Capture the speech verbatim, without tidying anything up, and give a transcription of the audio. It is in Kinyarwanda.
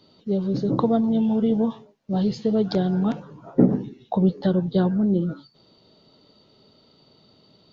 yavuze ko bamwe muri bo bahise bajyanwa ku bitaro bya Munini